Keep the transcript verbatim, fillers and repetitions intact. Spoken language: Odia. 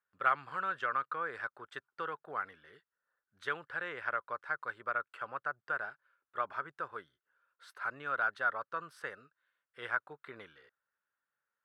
ବ୍ରାହ୍ମଣ ଜଣକ ଏହାକୁ ଚିତ୍ତୋରକୁ ଆଣିଲେ, ଯେଉଁଠାରେ ଏହାର କଥା କହିବାର କ୍ଷମତା ଦ୍ୱାରା ପ୍ରଭାବିତ ହୋଇ ସ୍ଥାନୀୟ ରାଜା ରତନ ସେନ ଏହାକୁ କିଣିଲେ।